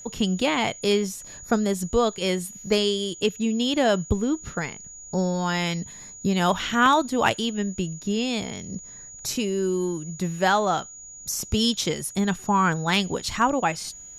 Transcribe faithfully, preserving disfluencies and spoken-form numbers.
can get is from this book is they, if you need a blueprint on, you know, how do I even begin to develop speeches in a foreign language? How do I